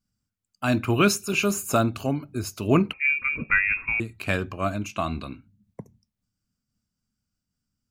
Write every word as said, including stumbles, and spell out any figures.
Ein touristisches Zentrum ist rund um Bailey Kelbra entstanden.